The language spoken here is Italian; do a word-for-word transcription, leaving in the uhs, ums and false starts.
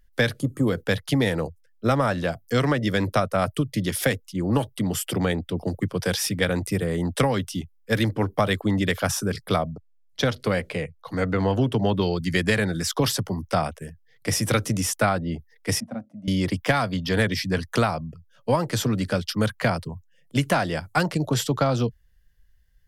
Per chi più e per chi meno, la maglia è ormai diventata a tutti gli effetti un ottimo strumento con cui potersi garantire introiti e rimpolpare quindi le casse del club. Certo è che, come abbiamo avuto modo di vedere nelle scorse puntate, che si tratti di stadi, che si tratti di ricavi generici del club o anche solo di calciomercato, l'Italia, anche in questo caso,